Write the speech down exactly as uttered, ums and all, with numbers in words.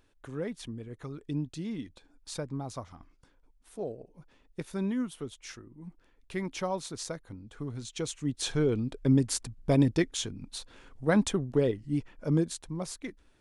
"Great miracle indeed," said Mazarin, "for, if the news was true, King Charles the Second, who has just returned amidst benedictions, went away amidst muskets."